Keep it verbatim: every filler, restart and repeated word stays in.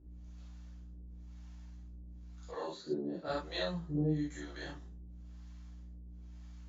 Родственный обмен на ютубе.